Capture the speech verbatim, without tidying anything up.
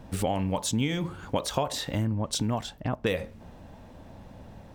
on what's new, what's hot, and what's not out there.